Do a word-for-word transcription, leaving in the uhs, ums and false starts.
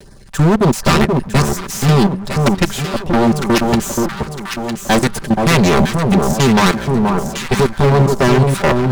To demonstrate this scene, the picture applies to as its companion in C minor is a tone down